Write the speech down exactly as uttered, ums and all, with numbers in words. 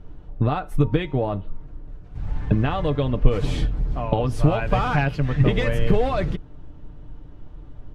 That's the big one. And now they'll go on the push. Oh, oh and swap back. Catch him with the he gets wave. Caught again.